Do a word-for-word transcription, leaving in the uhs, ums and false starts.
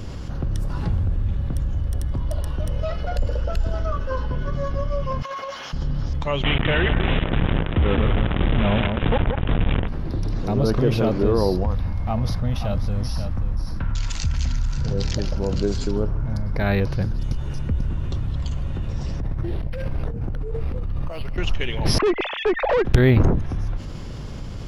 Car's being carried? Uh, no. I'm gonna screenshot this. Zero or one. I'm gonna screenshot this. this. Cállate. Three.